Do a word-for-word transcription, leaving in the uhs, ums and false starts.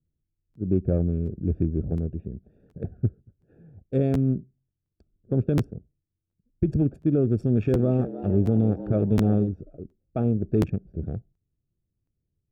זה בעיקר לפי זיכרונות אישיים. מקום שתים עשרה. פיטסבורג סטילרס עשרים ושבע, אריזונה קרדינלס אלפיים ותשע, סליחה.